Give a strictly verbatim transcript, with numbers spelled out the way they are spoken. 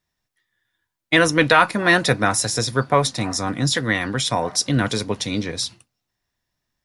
It has been documented that successive repostings on Instagram results in noticeable changes.